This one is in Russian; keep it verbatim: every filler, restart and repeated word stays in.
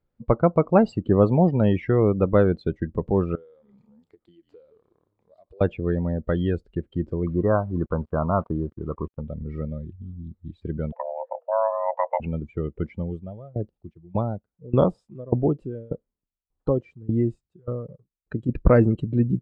Пока по классике, возможно, еще добавится чуть попозже какие-то оплачиваемые поездки в какие-то лагеря или пансионаты, если, допустим, там с женой и, и с ребенком. Надо все точно узнавать, куча бумаг. У нас на работе точно есть э, какие-то праздники для детей.